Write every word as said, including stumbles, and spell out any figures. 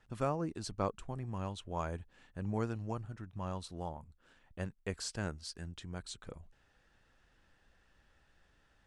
The valley is about twenty miles wide and more than one hundred miles long and extends into Mexico.